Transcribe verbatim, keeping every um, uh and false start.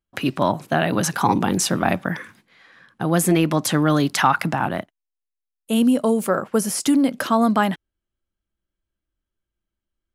people that I was a Columbine survivor. I wasn't able to really talk about it. Amy Over was a student at Columbine.